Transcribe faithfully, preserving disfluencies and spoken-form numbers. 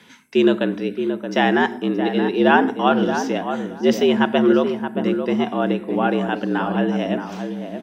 तीनों country China, Iran और Russia. जैसे यहाँ पे हम लोग देखते हैं और एक वर्ड यहाँ पे नावल है,